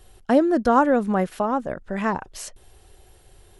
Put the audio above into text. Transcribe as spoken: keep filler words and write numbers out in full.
I am the daughter of my father, perhaps.